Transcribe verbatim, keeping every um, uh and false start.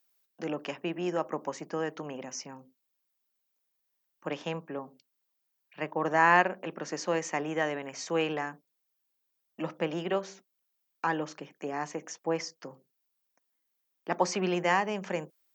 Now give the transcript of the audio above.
de lo que has vivido a propósito de tu migración. Por ejemplo, recordar el proceso de salida de Venezuela, los peligros a los que te has expuesto, la posibilidad de enfrentar